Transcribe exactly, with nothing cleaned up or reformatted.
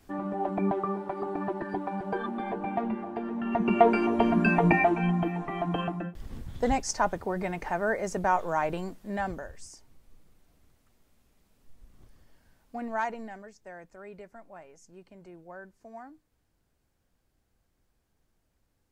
The next topic we're going to cover is about writing numbers. When writing numbers, there are three different ways. You can do word form,